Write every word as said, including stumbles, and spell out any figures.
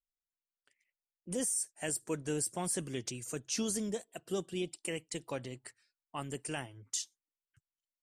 This has put the responsibility for choosing the appropriate character codec on the client.